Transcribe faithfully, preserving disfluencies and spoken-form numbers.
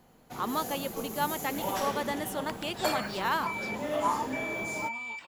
அம்மா கைய பிடிக்காம தண்ணிக்கு போகாதன்னு சொன்னா கேட்க மாட்டியா?